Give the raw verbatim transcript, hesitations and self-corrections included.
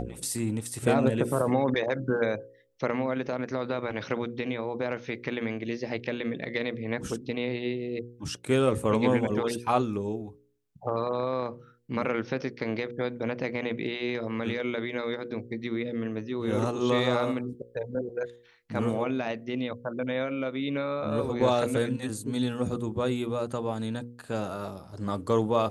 نفسي نفسي لا فاهم بس نلف. فرامو بيحب. فرامو قال لي تعالى نطلعوا دهب هنخربوا الدنيا، وهو بيعرف يتكلم انجليزي، هيكلم الاجانب هناك مش والدنيا ايه. مشكلة يجيب الفرامل لنا شويه. ملوش حل هو. اه المره اللي فاتت كان جايب شويه بنات اجانب ايه، وعمال يلا بينا ويهضم في دي ويعمل ما دي ويرقص، ايه يا عم اللي يلا انت بتعمله ده. كان نروح مولع الدنيا وخلانا يلا بينا نروح بقى، ويدخلنا في فاهمني يا الدنيا. زميلي، نروح دبي بقى طبعا هناك، آه، هنأجروا بقى